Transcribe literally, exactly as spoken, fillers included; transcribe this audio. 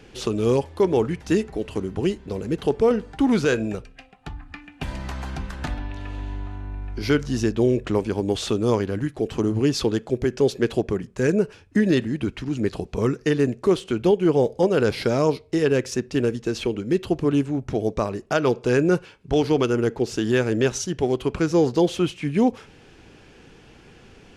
Sonore, comment lutter contre le bruit dans la métropole toulousaine. Je le disais donc, l'environnement sonore et la lutte contre le bruit sont des compétences métropolitaines. Une élue de Toulouse Métropole, Hélène Coste d'Endurant, en a la charge et elle a accepté l'invitation de Métropolez-vous pour en parler à l'antenne. Bonjour Madame la conseillère et merci pour votre présence dans ce studio.